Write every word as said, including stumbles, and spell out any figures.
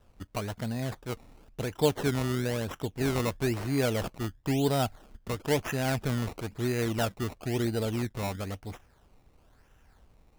il pallacanestro, precoce nel scoprire la poesia, la scrittura, precoce anche nel scoprire i lati oscuri della vita, dalla possibilità